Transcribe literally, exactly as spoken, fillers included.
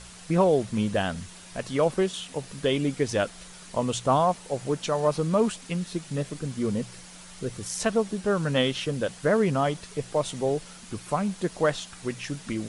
Behold me then, at the office of the Daily Gazette, on the staff of which I was a most insignificant unit, with the settled determination that very night, if possible, to find the quest which should be